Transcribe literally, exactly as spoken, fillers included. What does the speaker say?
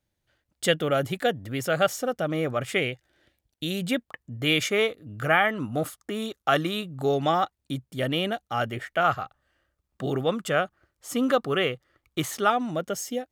चतुरधिकद्विसहस्रतमे वर्षे ईजिप्ट् देशे ग्राण्ड् मुफ्ती अली गोमा इत्यनेन आदिष्टाः, पूर्वं च सिङ्गपुरे इस्लाम्मतस्य